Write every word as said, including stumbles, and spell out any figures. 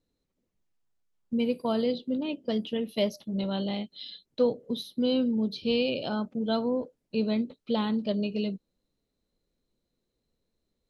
मेरे कॉलेज में ना एक कल्चरल फेस्ट होने वाला है। तो उसमें मुझे अ, पूरा वो इवेंट प्लान करने के लिए।